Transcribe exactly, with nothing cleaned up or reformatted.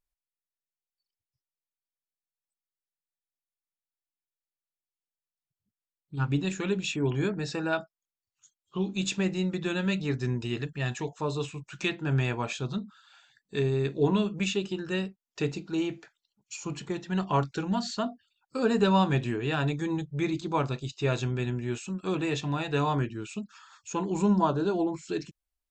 Ya bir de şöyle bir şey oluyor. Mesela su içmediğin bir döneme girdin diyelim. Yani çok fazla su tüketmemeye başladın. Ee, onu bir şekilde tetikleyip su tüketimini arttırmazsan öyle devam ediyor. Yani günlük bir iki bardak ihtiyacım benim diyorsun. Öyle yaşamaya devam ediyorsun. Sonra uzun vadede olumsuz etki.